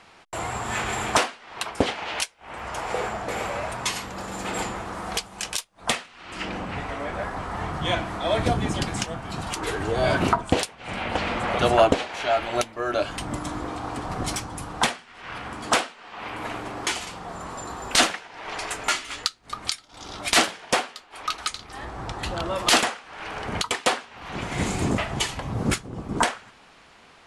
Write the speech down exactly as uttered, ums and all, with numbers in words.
Yeah, I like how these are constructed. Yeah. Double up shot in Limberta. I love my